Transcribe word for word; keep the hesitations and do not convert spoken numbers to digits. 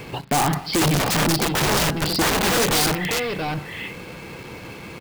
Siihen on koiraan.